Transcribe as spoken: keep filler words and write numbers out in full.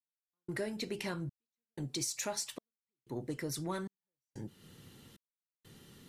I'm going to become bitter and distrustful of people because one person